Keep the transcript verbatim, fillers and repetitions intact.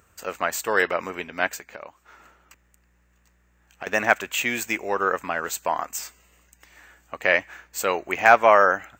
of my story about moving to Mexico. I then have to choose the order of my response. Okay, so we have our